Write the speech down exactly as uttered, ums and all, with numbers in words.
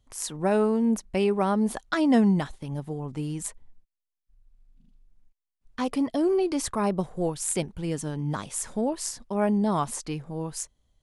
roans, bayrams, I know nothing of all these. I can only describe a horse simply as a nice horse or a nasty horse.